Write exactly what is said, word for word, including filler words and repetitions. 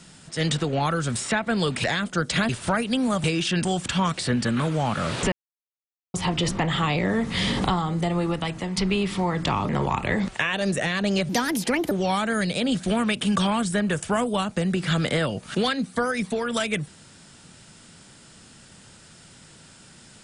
into the waters of seven locations after a frightening location full of toxins in the water. Have just been higher um, than we would like them to be for a dog in the water. Adams adding if dogs drink the water in any form, it can cause them to throw up and become ill. One furry four-legged